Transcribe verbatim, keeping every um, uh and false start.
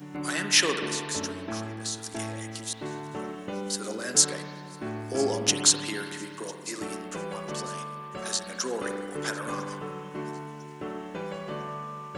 I am sure there is extreme clearness of the air gives to the landscape. All objects appear to be brought nearly in from one plane, as in a drawing or panorama.